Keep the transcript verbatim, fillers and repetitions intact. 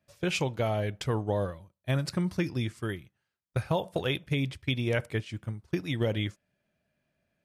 Official Guide to Roro, and it's completely free. The helpful eight-page P D F gets you completely ready